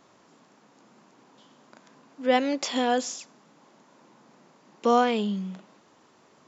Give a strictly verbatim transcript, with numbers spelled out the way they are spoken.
Prometheus, Boeing.